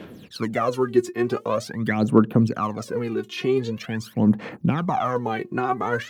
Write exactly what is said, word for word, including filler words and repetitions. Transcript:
so that God's word gets into us and God's word comes out of us and we live changed and transformed, not by our might, not by our